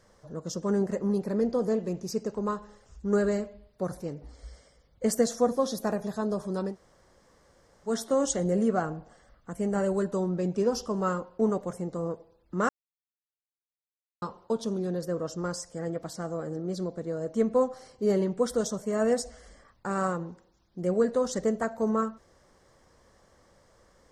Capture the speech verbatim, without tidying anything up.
lo que supone un incremento del veintisiete coma nueve por ciento. Este esfuerzo se está reflejando fundamentalmente en impuestos. En el I V A, Hacienda ha devuelto un veintidós coma uno por ciento más, ocho millones de euros más que el año pasado en el mismo periodo de tiempo, y en el impuesto de sociedades ha devuelto setenta coma